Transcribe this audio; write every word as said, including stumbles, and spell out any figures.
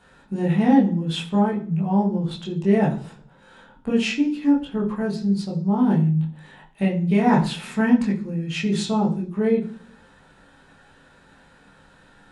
The hen was frightened almost to death, but she kept her presence of mind and gasped frantically as she saw the great